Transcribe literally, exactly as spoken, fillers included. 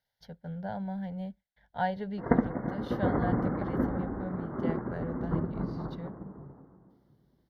çapında ama hani ayrı bir grupta şu an artık üretim yapamayacaklar. O da hani üzücü.